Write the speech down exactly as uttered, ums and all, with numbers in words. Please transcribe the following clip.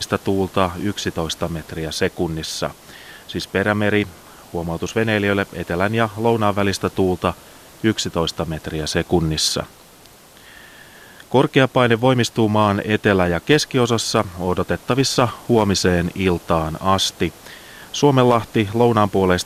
tuulta yksitoista metriä sekunnissa. Siis Perämeri, huomautus veneilijöille, etelän ja lounaan välistä tuulta yksitoista metriä sekunnissa. Korkeapaine voimistuu maan etelä- ja keskiosassa odotettavissa huomiseen iltaan asti. Suomenlahti lounaanpuoleisesti